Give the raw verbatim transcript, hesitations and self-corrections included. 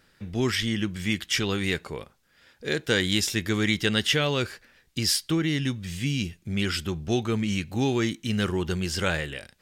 Божьей любви к человеку. Это, если говорить о началах, история любви между Богом и Иеговой и народом Израиля.